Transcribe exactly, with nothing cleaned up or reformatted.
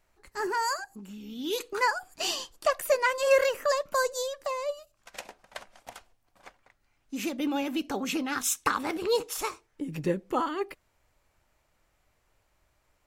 Aha. No, tak se na něj rychle podívej. Že by moje vytoužená stavebnice. I kde pak?